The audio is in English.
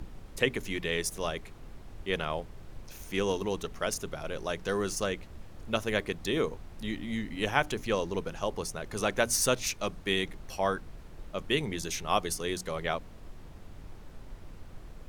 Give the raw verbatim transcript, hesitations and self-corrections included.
take a few days to like, you know, feel a little depressed about it. Like there was like nothing I could do. You you, you have to feel a little bit helpless in that, because like that's such a big part of being a musician, obviously, is going out